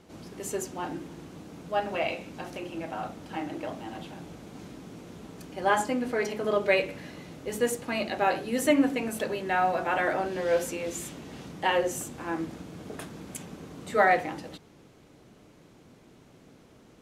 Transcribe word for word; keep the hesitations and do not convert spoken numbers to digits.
So this is one, one way of thinking about time and guilt management. Okay, last thing before we take a little break is this point about using the things that we know about our own neuroses as um, to our advantage.